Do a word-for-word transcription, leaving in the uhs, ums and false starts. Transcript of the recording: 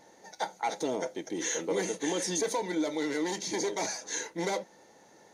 Attends, Pépé, c'est formule là, moi, oui, c'est pas.